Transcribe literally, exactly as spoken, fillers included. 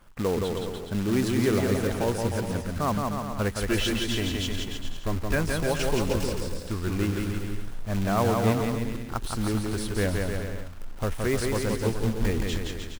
closed, and Louise realized that Halsey had never come. Her expression changed from tense watchfulness to relief, and now again absolute despair. Her face was an open page.